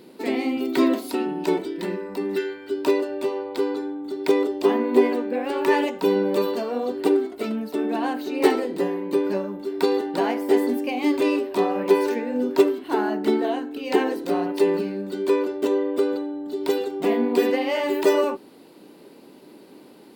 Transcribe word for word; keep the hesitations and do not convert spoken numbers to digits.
Train to see it through. One little girl had a glimmer of hope. Things were rough, she had to learn to cope. Life's lessons can be hard, it's true. I've been lucky I was brought to you. When we're there for